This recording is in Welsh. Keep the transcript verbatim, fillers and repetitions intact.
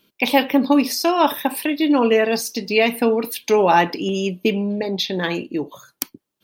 Gellir cymhwyso a chyffredinoli'r astudiaeth o wrthdroad i ddimensiynau uwch.